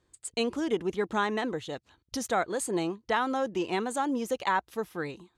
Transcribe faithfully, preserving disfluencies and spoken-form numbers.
It's included with your Prime membership. To start listening, download the Amazon Music app for free